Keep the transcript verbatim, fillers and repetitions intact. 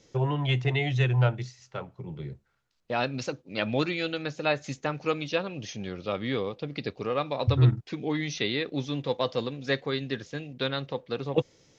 Onun yeteneği üzerinden bir sistem kuruluyor. Yani mesela ya Mourinho'nun mesela sistem kuramayacağını mı düşünüyoruz abi? Yok. Tabii ki de kurar ama adamın Hı. tüm oyun şeyi uzun top atalım, Zeko indirsin, dönen topları top